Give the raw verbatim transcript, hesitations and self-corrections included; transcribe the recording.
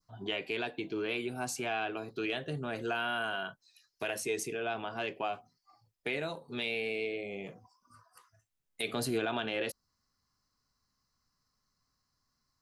ya que la actitud de ellos hacia los estudiantes no es la, para así decirlo, la más adecuada. Pero me he conseguido la manera